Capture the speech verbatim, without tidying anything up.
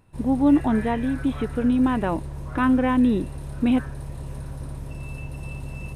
गुबुन अनजालि बिसिफोरनि मादाव कांगड़ानि मेहता